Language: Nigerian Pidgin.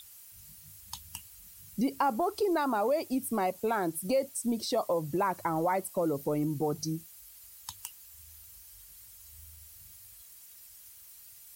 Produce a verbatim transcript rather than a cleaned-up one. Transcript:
the aboki nama wey eat my plant get mixture of black and white color for im body.